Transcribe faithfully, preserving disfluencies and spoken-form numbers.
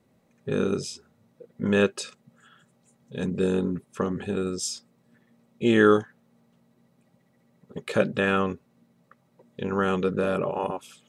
his mitt, and then from his ear I cut down and rounded that off.